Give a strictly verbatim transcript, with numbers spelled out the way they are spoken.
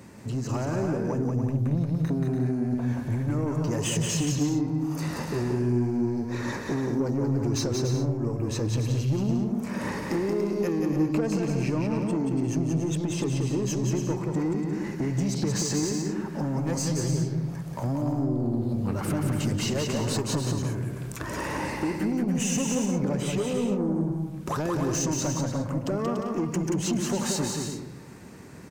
d'Israël, la moine biblique euh, du Nord qui a succédé euh, au royaume de Salomon lors de sa division. Et euh, les classes dirigeantes et les ouvriers spécialisés sont déportés et dispersés en Assyrie en, à la fin du huitième siècle, en sept cent vingt-deux. Et puis une seconde migration, près de cent cinquante ans plus tard, est tout aussi forcée.